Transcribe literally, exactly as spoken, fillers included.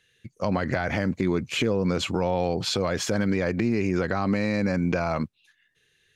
oh my God, Hemke would kill in this role. So I sent him the idea. He's like, I'm in. And um,